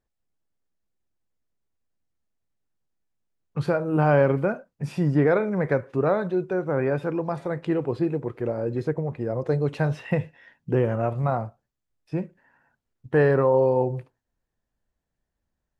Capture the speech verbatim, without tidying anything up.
O sea, la verdad, si llegaran y me capturaran, yo trataría de ser lo más tranquilo posible, porque la verdad yo sé como que ya no tengo chance de ganar nada, ¿sí? Pero